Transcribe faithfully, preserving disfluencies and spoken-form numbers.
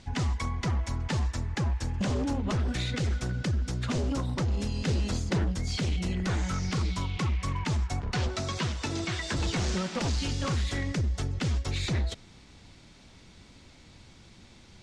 东西都是